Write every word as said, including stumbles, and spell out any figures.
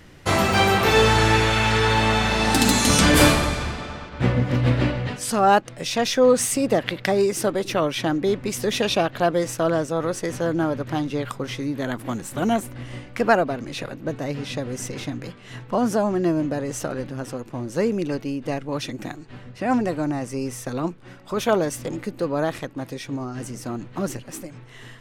ساعت شش و سی دقیقه صبح چهارشنبه بیست و شش اقرب سال هزار و سیصد و نود و پنج خورشیدی در افغانستان است که برابر می شود به ده شب سه شنبه پانزدهم نوامبر سال دو هزار و پانزده میلادی در واشنگتن. شنوندگان عزیز سلام، خوشحال هستیم که دوباره خدمت شما عزیزان حاضر هستیم.